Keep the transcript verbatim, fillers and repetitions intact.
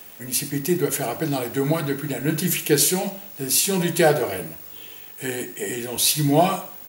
La municipalité doit faire appel dans les deux mois depuis la notification de la décision du T A de Rennes. Et, et dans six mois,